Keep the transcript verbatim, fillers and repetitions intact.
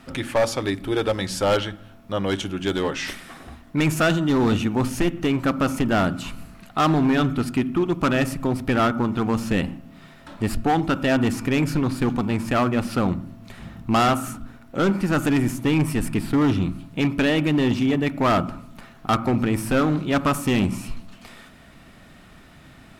que faça a leitura da mensagem na noite do dia de hoje. Mensagem de hoje: você tem capacidade. Há momentos que tudo parece conspirar contra você. Desponta até a descrença no seu potencial de ação. Mas, antes das resistências que surgem, empregue a energia adequada, a compreensão e a paciência.